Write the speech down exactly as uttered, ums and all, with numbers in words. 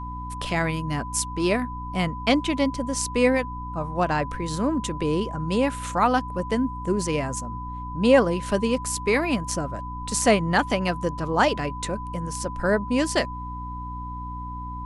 carrying that spear, and entered into the spirit of what I presume to be a mere frolic with enthusiasm, merely for the experience of it, to say nothing of the delight I took in the superb music.